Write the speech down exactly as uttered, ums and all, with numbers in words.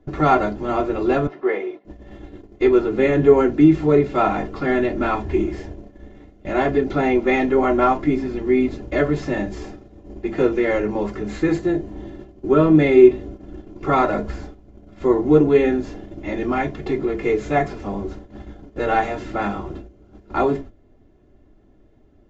product when I was in eleventh grade. It was a Van Doren B forty-five clarinet mouthpiece. And I've been playing Van Doren mouthpieces and reeds ever since because they are the most consistent, well-made products for woodwinds, and in my particular case saxophones, that I have found. I was